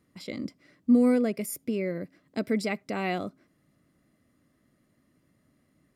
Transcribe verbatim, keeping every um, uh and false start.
fashioned, more like a spear, a projectile.